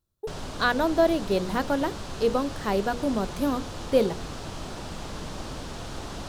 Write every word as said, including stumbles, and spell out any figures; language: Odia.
ଆନନ୍ଦରେ ଗେହ୍ଲା କଲା ଏବଂ ଖାଇବାକୁ ମଧ୍ୟ ଦେଲା।